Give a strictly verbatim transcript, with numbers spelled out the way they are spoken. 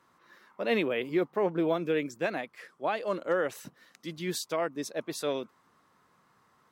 But anyway, you're probably wondering, Zdenek, why on earth did you start this episode